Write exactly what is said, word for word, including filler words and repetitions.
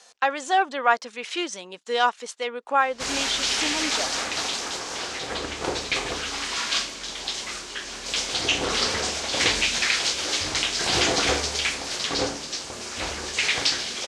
I reserve the right of refusing if the office they required of me should seem unjust.